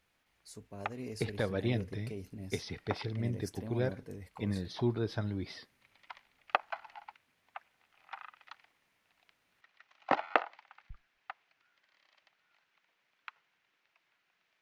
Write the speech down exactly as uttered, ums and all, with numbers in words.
Su padre es Esta originario de variante Caithness, es en el especialmente extremo popular norte de en Escocia. el sur de San Luis.